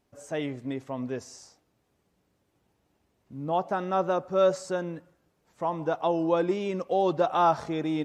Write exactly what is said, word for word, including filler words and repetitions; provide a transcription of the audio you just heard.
saved me from this. Not another person from the awwaleen or the akhirin.